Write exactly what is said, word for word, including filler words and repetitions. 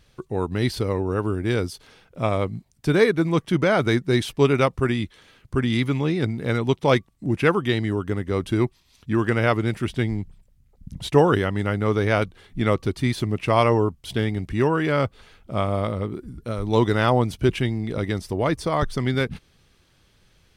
or Mesa or wherever it is. Um, today it didn't look too bad. They they split it up pretty pretty evenly, and, and it looked like whichever game you were going to go to, you were going to have an interesting story. I mean, I know they had, you know, Tatis and Machado are staying in Peoria. Uh, uh, Logan Allen's pitching against the White Sox. I mean, that